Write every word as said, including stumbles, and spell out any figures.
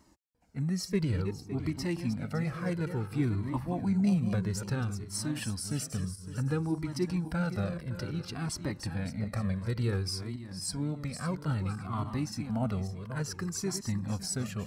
In this video, we'll be taking a very high-level view of what we mean by this term, social system, and then we'll be digging further into each aspect of it in coming videos. So we'll be outlining our basic model as consisting of social